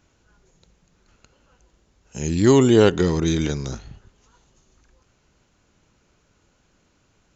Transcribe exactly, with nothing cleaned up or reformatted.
юлия гаврилина